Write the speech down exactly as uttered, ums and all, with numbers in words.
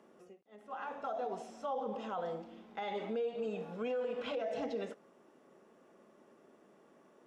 And so I thought that was so compelling, and it made me really pay attention.